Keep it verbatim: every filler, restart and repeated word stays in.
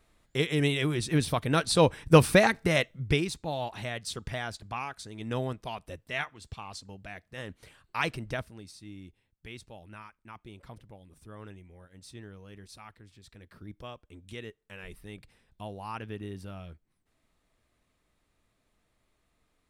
I, I mean, it was it was fucking nuts. So the fact that baseball had surpassed boxing and no one thought that that was possible back then, I can definitely see baseball not not being comfortable on the throne anymore, and sooner or later soccer's just going to creep up and get it. And I think a lot of it is uh